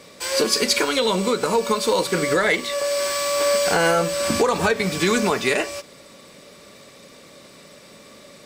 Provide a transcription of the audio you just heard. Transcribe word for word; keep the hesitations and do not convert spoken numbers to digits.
So it's, it's coming along good. The whole console is going to be great. Um, what I'm hoping to do with my jet